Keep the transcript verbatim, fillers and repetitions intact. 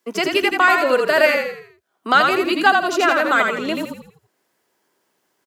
हांचेर कितें पांय दवरता रे? मागीर विकप कशीं हांवें मांडिल्लीं